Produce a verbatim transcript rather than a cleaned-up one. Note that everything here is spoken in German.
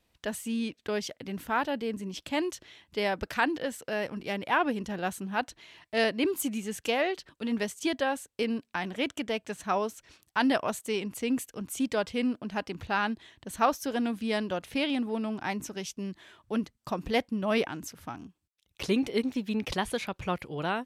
dass sie durch den Vater, den sie nicht kennt, der bekannt ist äh, und ihr ein Erbe hinterlassen hat, äh, nimmt sie dieses Geld und investiert das in ein redgedecktes Haus an der Ostsee in Zingst und zieht dorthin und hat den Plan, das Haus zu renovieren, dort Ferienwohnungen einzurichten und komplett neu anzufangen. Klingt irgendwie wie ein klassischer Plot, oder?